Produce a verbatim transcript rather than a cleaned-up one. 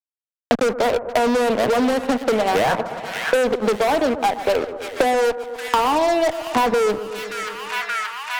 Okay, and then one more question that I yeah. have is the garden update. So I have a